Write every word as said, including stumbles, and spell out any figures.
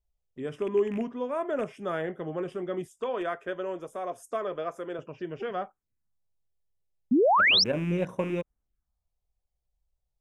יש לנו עימות לא רע בין השניים, כמובן יש להם גם היסטוריה, קווין אורנס עשה עליו סטאנר ברסלמניה שלושים ושבע. אתה יודע מי יכול להיות